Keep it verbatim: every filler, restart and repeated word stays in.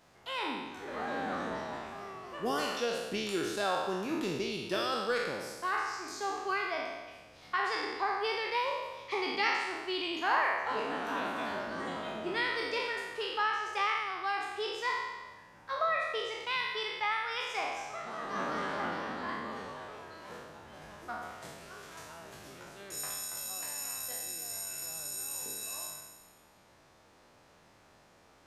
Why just be yourself when you can be Don Rickles? Gosh, it's so poor that I was at the park the other day and the ducks were feeding her. You know the difference between Boston's dad and a large pizza? A large pizza can't feed a family of six.